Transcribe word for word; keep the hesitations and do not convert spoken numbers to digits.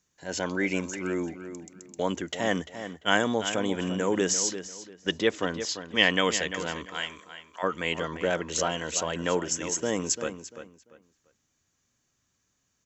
as I'm reading through one through ten, and I almost don't even notice the difference. I mean, I notice it because I'm I'm art major, I'm a graphic designer, so I notice these things, but